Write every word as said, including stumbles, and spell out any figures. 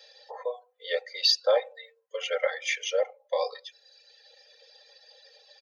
Якийсь тайний, пожираючи жар, палить.